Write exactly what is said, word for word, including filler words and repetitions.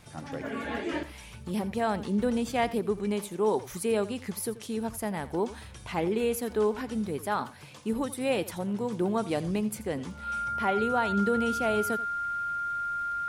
이 한편 인도네시아 대부분의 주로 구제역이 급속히 확산하고 발리에서도 확인되자 이 호주의 전국 농업연맹 측은 발리와 인도네시아에서